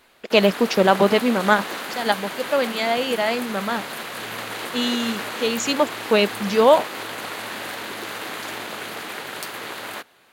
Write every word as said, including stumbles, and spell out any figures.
que él escuchó la voz de mi mamá. O sea, la voz que provenía de ahí era de mi mamá. ¿Y qué hicimos? Pues yo